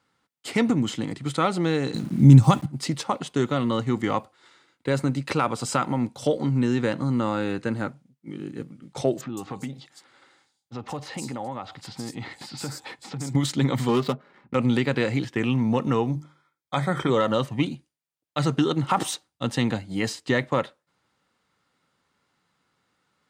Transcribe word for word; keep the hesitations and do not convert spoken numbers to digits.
kæmpe muslinger. De er på størrelse med min hånd, ti tolv stykker eller noget, hæver vi op. Det er sådan, at de klapper sig sammen om krogen nede i vandet, når øh, den her øh, krog flyder forbi. Altså prøv at tænke en overraskelse, sådan, så, sådan en musling har fået sig, når den ligger der helt stille, munden åben, og så kløver der noget forbi, og så bider den haps, og tænker, yes, jackpot.